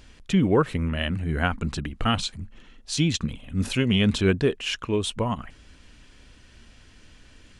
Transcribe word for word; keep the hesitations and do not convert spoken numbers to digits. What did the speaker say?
Two working men who happened to be passing seized me and threw me into a ditch close by.